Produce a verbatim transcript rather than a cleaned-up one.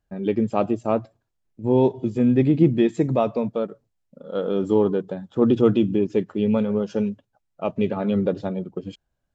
लेकिन साथ ही साथ वो जिंदगी की बेसिक बातों पर अ, जोर देते हैं, छोटी छोटी बेसिक ह्यूमन इमोशन अपनी कहानियों में दर्शाने की कोशिश।